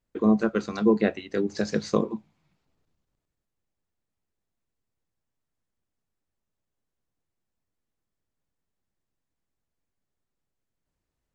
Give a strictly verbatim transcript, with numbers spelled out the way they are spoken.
con otra persona, algo que a ti te gusta hacer solo.